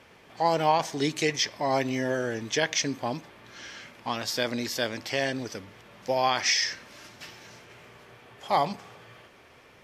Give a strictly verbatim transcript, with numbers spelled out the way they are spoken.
on-off leakage on your injection pump on a seventy-seven ten with a Bosch pump.